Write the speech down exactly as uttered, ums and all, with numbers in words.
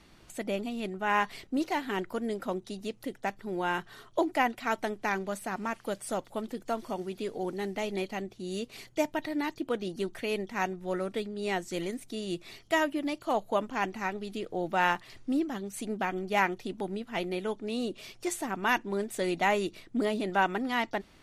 แสดงให้เห็นว่ามีทหารคนหนึ่งของอียิปต์ถูกตัดหัวองค์การข่าวต่างๆบ่สามารถตรวจสอบความถูกต้องของวิดีโอนั้นได้ในทันทีแต่ประธานาธิบดียูเครนท่านโวโลดิเมียร์เซเลนสกีกล่าวอยู่ในข้อความผ่านทางวิดีโอว่ามีบางสิ่งบางอย่างที่บ่มีภัยในโลกนี้จะสามารถเมินเสยได้เมื่อเห็นว่ามันง่าย